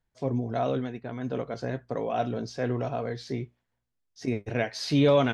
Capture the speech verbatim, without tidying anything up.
formulado el medicamento, lo que hace es probarlo en células a ver si, si reacciona